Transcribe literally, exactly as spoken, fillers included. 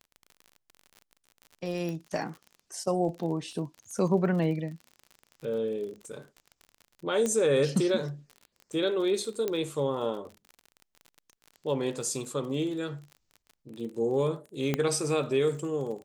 Eita, sou o oposto. Sou rubro-negra. Eita. Mas é, tira, tirando isso também foi uma- um momento assim, família, de boa. E graças a Deus não,